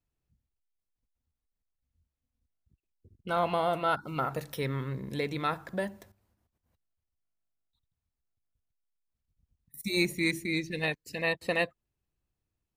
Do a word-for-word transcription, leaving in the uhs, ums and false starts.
No, ma, ma- ma perché mm, Lady Macbeth? Sì, sì, sì, ce n'è, ce n'è, ce n'è.